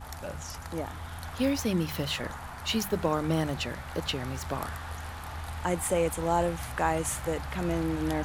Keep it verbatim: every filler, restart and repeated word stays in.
That's... Yeah. Here's Amy Fisher. She's the bar manager at Jeremy's bar. I'd say it's a lot of guys that come in and they're